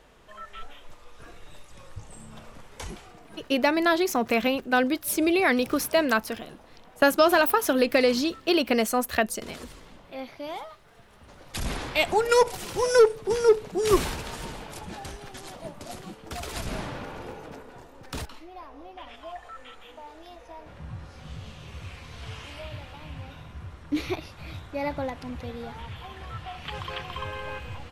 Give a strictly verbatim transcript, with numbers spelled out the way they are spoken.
Et d'aménager son terrain dans le but de simuler un écosystème naturel. Ça se base à la fois sur l'écologie et les connaissances traditionnelles. Uh-huh. Eh, un noob, un noob, un noob, un noob. Y ahora con la tontería.